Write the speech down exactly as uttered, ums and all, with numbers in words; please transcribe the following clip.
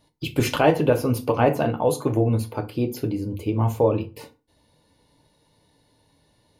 Ich bestreite, dass uns bereits ein ausgewogenes Paket zu diesem Thema vorliegt.